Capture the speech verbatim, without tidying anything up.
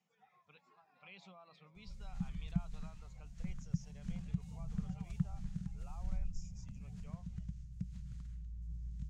Pre preso alla sprovvista, ammirato a tanta scaltrezza e seriamente preoccupato per la sua vita, Lawrence si ginocchiò